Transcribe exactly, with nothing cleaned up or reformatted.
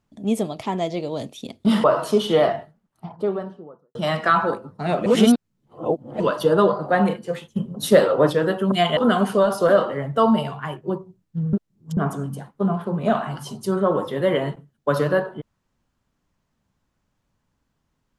你怎么看待这个问题？我其实，哎，这个问题我昨天刚和我一个朋友聊，我觉得我的观点就是挺明确的。我觉得中年人不能说所有的人都没有爱，我嗯，不能这么讲，不能说没有爱情，就是说，我觉得人，我觉得